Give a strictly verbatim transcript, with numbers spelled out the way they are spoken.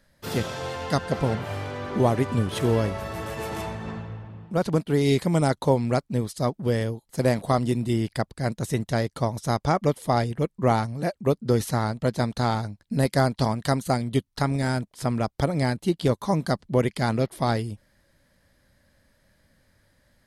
เจ็ดกับกระผมวาริศหนูช่วยรัฐมนตรีคมนาคมรัฐนิวเซาท์เวลส์แสดงความยินดีกับการตัดสินใจของสหภาพรถไฟรถรางและรถโดยสารประจำทางในการถอนคำสั่งหยุดทำงานสำหรับพนักงานที่เกี่ยวข้องกับบริการรถไฟ